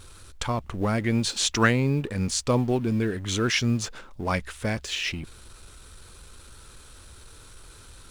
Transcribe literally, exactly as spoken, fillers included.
Topped wagons strained and stumbled in their exertions like fat sheep.